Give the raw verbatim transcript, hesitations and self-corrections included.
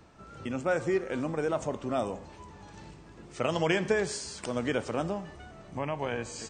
Y nos va a decir el nombre del afortunado. Fernando Morientes, cuando quieras, Fernando. Bueno, pues